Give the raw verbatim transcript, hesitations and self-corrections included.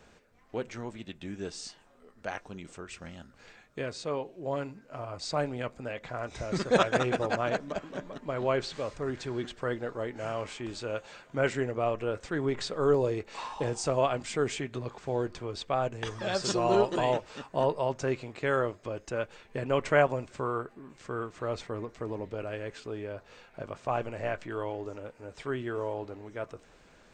What drove you to do this back when you first ran? Yeah, so one, uh, sign me up in that contest if I'm able. My, my my wife's about thirty-two weeks pregnant right now. She's uh, measuring about uh, three weeks early, and so I'm sure she'd look forward to a spa day when this is all all, all all taken care of. But uh, yeah, no traveling for for, for us for for a little bit. I actually uh, I have a five and a half year old and a, and a three year old, and we got the